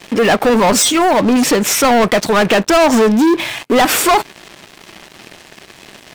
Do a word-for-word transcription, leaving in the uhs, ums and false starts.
de la Convention en mille sept cent quatre-vingt-quatorze dit « La force